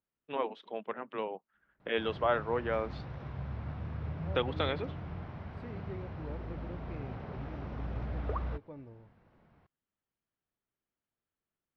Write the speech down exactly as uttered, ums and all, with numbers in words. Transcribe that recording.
nuevos, como por ejemplo, eh, los Battle Royals. ¿Te Ah, gustan también. esos? Sí, llegué a jugar. Yo creo que por ahí en dos mil veinte fue cuando